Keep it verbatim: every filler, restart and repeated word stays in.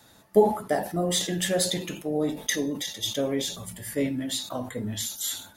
Book that most interested the boy told the stories of the famous alchemists.